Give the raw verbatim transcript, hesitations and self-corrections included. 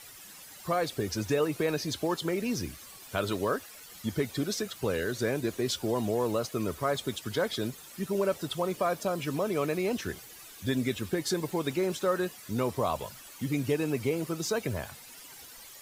Prize Picks is daily fantasy sports made easy. How does it work? You pick two to six players, and if they score more or less than their Prize Picks projection, you can win up to twenty-five times your money on any entry. Didn't get your picks in before the game started? No problem. You can get in the game for the second half.